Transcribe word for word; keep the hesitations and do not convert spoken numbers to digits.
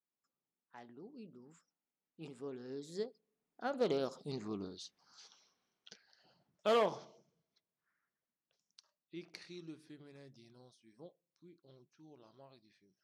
Un loup, il ouvre. Une voleuse, un voleur, une voleuse. Alors, écrit le féminin des noms suivants, puis on tourne la marque du féminin.